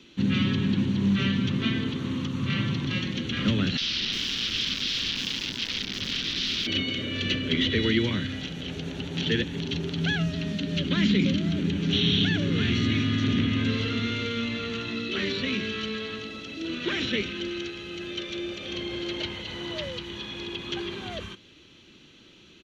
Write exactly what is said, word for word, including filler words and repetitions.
No less. No, you stay where you are. Stay there. Lassie! Lassie! Lassie! Lassie!